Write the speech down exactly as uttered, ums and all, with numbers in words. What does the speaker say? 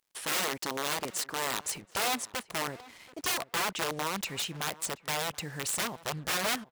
fire delighted Scraps, who danced before it until Audra warned her she might set fire to herself and burn up.